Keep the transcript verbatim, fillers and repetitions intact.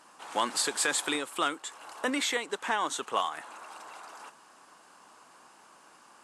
Once successfully afloat, initiate the power supply.